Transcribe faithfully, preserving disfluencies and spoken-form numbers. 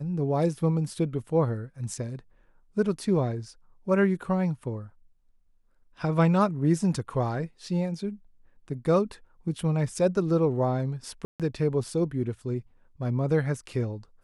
And the wise woman stood before her and said, "Little Two-Eyes, what are you crying for?" "Have I not reason to cry?" she answered. "The goat, which when I said the little rhyme spread the table so beautifully, my mother has killed.